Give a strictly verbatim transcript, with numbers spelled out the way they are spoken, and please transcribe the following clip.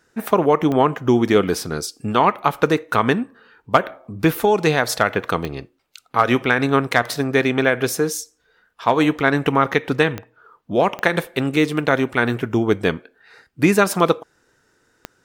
for what you want to do with your listeners, not after they come in, but before they have started coming in. Are you planning on capturing their email addresses? How are you planning to market to them? What kind of engagement are you planning to do with them? These are some of the